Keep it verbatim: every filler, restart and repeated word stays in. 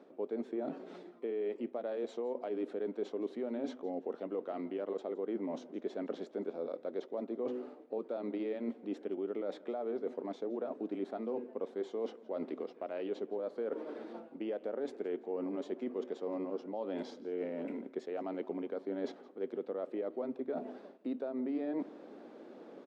potencia eh, y para eso hay diferentes soluciones, como por ejemplo cambiar los algoritmos y que sean resistentes a ataques cuánticos o también distribuir las claves de forma segura utilizando procesos cuánticos. Para ello se puede hacer vía terrestre con unos equipos que son unos modems de, que se llaman de comunicaciones de criptografía cuántica y también